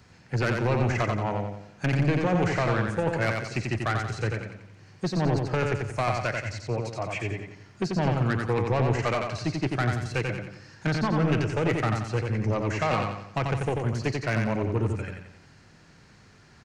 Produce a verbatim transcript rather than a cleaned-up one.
Here's our global shutter model, and it can do global shutter in four K up to sixty frames per second. This model is perfect for fast action sports type shooting. This model can record global shutter up to sixty frames per second, and it's not limited to thirty frames per second in global shutter, like the four point six K model would have been.